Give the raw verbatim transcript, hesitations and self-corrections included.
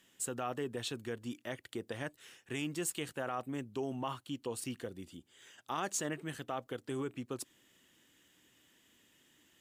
सदादे दहशतगर्दी एक्ट के तहत रेंजर्स के इख्तियारात में दो माह की तौसीक कर दी थी। आज सेनेट में खिताब करते हुए पीपल्स